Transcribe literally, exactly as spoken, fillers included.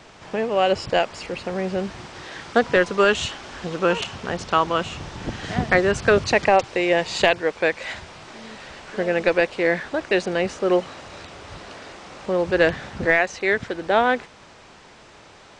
We have a lot of steps for some reason. Look, there's a bush. There's a bush. Nice tall bush. Yeah. Alright, let's go check out the uh, shed real quick. We're gonna go back here. Look, there's a nice little little bit of grass here for the dog.